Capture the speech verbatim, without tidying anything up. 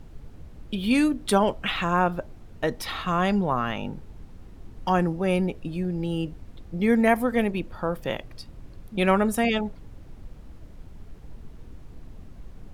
You don't have a timeline on when you need you're never gonna be perfect. You know what I'm saying?